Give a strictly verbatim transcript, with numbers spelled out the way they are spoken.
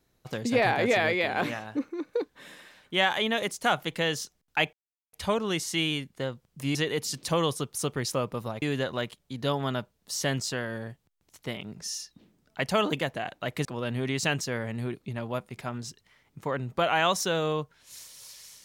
authors. Yeah, yeah, yeah. yeah. Yeah, you know, it's tough because I totally see the views. It's a total slippery slope of like, that like you don't want to censor things. I totally get that. Like, cause, well, then who do you censor and who, you know, what becomes important? But I also,